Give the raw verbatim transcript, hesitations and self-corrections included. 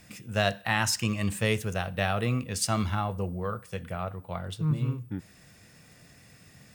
that asking in faith without doubting is somehow the work that God requires of mm-hmm. me.